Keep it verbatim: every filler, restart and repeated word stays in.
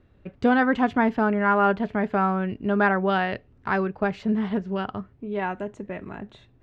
like, don't ever touch my phone, you're not allowed to touch my phone, no matter what, I would question that as well. Yeah, that's a bit much.